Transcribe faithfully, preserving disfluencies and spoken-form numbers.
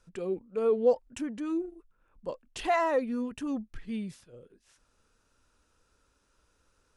don't know what to do but tear you to pieces."